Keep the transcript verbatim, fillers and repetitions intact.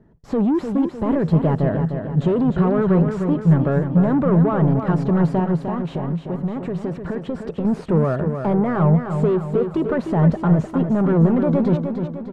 So you sleep better together. J D Power ranks Sleep Number number one in customer satisfaction with mattresses purchased in-store. And now, save fifty percent on the Sleep Number limited edition.